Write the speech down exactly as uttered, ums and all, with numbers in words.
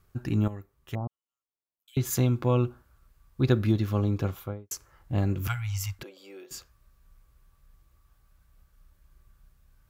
in your camera. It's simple, with a beautiful interface and very easy to use.